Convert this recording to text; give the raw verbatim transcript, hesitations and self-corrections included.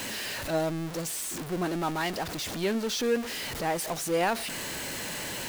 ähm, das, wo man immer meint, ach, die spielen so schön, da ist auch sehr viel